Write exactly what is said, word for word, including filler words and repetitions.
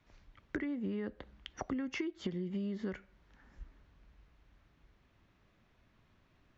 привет, включи телевизор